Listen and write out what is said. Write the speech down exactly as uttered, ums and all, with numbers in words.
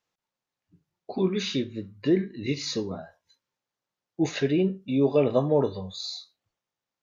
Kullec ibeddel di teswiɛt, ufrin yuɣal d amurḍus.